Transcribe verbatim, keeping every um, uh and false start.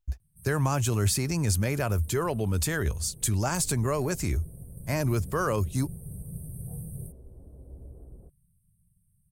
Their modular seating is made out of durable materials to last and grow with you. And with Burrow, you